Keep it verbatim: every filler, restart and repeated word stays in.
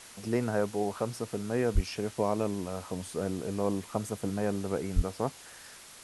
معادلين هيبقوا خمسة في المية بيشرفوا على ال خمس اللي هو الخمسة في المية اللي باقيين ده، صح؟